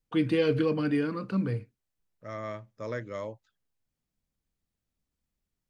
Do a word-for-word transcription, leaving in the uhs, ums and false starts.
frequentei a Vila Mariana também. Ah, tá legal.